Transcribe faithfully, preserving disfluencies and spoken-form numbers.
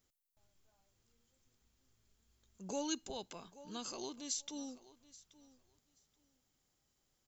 голый попа на холодный стул